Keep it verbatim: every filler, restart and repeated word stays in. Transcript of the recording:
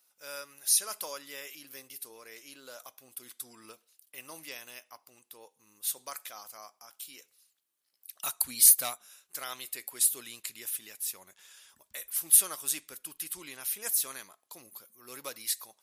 ehm, se la toglie il venditore, il, appunto il tool, e non viene appunto mh, sobbarcata a chi acquista tramite questo link di affiliazione. E funziona così per tutti i tool in affiliazione, ma comunque lo ribadisco,